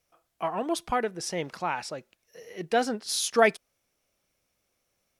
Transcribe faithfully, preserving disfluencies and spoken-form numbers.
are almost part of the same class. Like, it doesn't strike